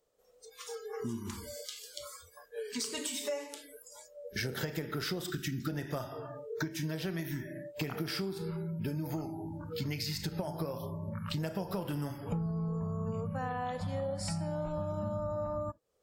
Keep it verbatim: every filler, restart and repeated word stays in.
Hmm. Qu'est-ce que tu fais? Je crée quelque chose que tu ne connais pas, que tu n'as jamais vu, quelque chose de nouveau, qui n'existe pas encore, qui n'a pas encore de nom.